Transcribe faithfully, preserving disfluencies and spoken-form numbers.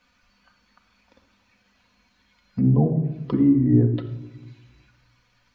Ну, привет.